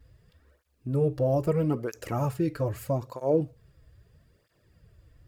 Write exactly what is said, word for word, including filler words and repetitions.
No bothering about traffic or fuck all.